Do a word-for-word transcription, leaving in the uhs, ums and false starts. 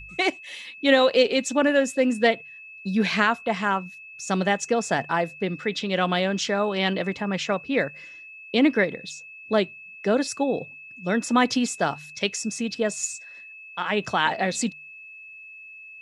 you know, it, it's one of those things that you have to have some of that skill set. I've been preaching it on my own show and every time I show up here. Integrators, like go to school, learn some I T stuff, take some C T S I class or C T